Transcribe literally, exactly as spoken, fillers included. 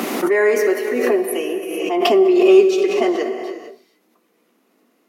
varies with frequency and can be age-dependent.